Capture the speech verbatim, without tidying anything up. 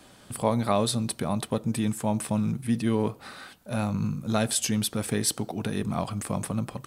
Fragen raus und beantworten die in Form von Video, ähm, Livestreams bei Facebook oder eben auch in Form von einem Podcast.